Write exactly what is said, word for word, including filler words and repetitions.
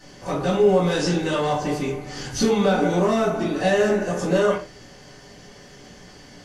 قدموا وما زلنا واقفين، ثم يراد الآن إقناع